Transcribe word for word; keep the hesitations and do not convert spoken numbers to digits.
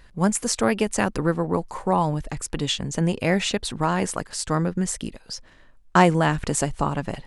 Once the story gets out, the river will crawl with expeditions, and the airships rise like a storm of mosquitoes. I laughed as I thought of it.